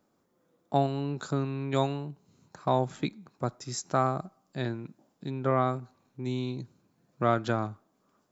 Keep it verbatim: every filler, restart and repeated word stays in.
Ong Keng Yong Taufik Batisah and Indranee Rajah